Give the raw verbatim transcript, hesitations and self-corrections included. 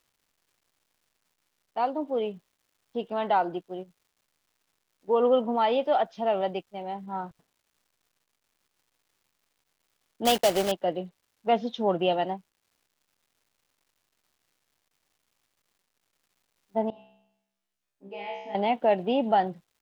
डाल दूं पूरी? ठीक है, मैं डाल दी पूरी। गोल गोल घुमाइए तो अच्छा लग रहा है दिखने में, हाँ। नहीं कर रही, नहीं कर रही, वैसे छोड़ दिया मैंने। धनिया, गैस मैंने कर दी बंद।